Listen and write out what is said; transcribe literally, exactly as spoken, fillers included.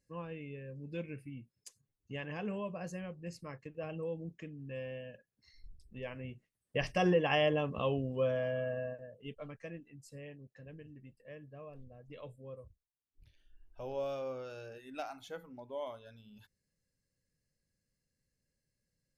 الصناعي مضر فيه. يعني هل هو بقى زي ما بنسمع كده، هل هو ممكن آه، يعني يحتل العالم، او آه، يبقى مكان الانسان والكلام اللي بيتقال ده، ولا دي افوره؟ هو لا، انا شايف الموضوع يعني